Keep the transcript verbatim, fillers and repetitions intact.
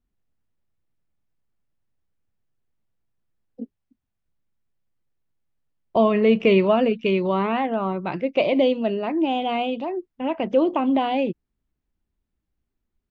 Ôi ly kỳ quá, ly kỳ quá rồi, bạn cứ kể đi, mình lắng nghe đây, rất rất là chú tâm đây.